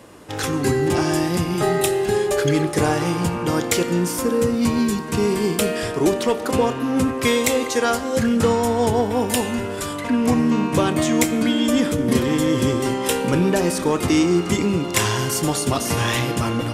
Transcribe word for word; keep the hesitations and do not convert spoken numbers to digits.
ខ្លួនឯងគ្មានក្រែងដល់ចិត្តស្រីទេព្រោះធ្លាប់ក្បត់គេច្រើនដងមុនបានជួបមាសមេមិនដែលស្គាល់ទេពីថាស្មោះស្ម័គ្រស្នេហ៍បាន